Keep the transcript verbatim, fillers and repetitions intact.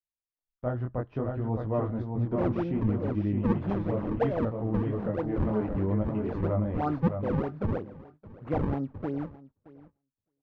Также подчеркивалась важность недопущения выделения числа других какого-либо конкретного региона или страны.